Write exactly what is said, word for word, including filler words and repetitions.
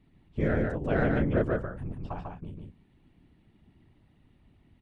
Here the Laramie River and the Platte meet.